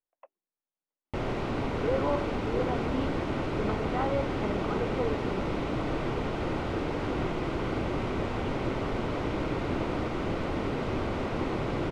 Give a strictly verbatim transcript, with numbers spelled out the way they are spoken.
Luego estudió latín y humanidades en el Colegio de Jesús.